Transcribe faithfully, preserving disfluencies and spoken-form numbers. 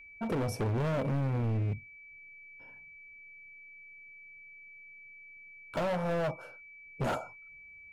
なってますよね。うん。ああ、いや、